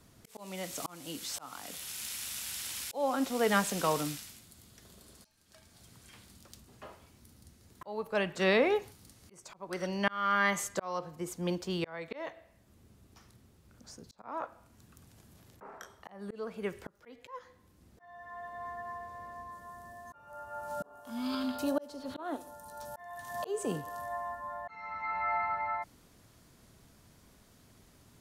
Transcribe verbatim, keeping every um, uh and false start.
Four minutes on each side, or until they're nice and golden. All we've got to do is top it with a nice dollop of this minty yogurt across the top, a little hit of paprika, and a few wedges of lime. Easy.